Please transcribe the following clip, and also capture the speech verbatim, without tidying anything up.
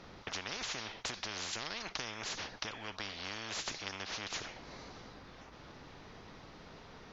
imagination to design things that will be used in the future.